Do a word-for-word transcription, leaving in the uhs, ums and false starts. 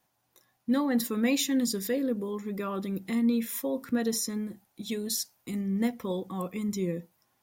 No information is available regarding any folk medicine use in Nepal or India.